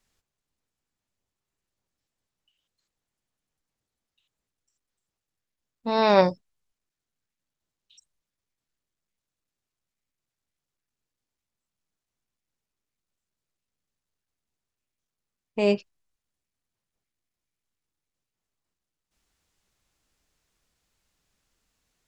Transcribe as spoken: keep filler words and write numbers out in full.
امم. ايه.